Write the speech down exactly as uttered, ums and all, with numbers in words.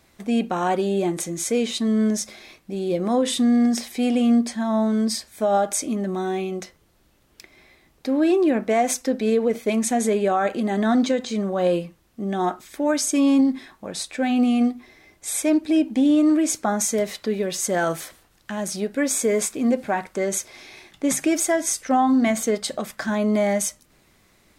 the body and sensations, the emotions, feeling tones, thoughts in the mind. Doing your best to be with things as they are in a non-judging way, not forcing or straining, simply being responsive to yourself. As you persist in the practice, this gives a strong message of kindness,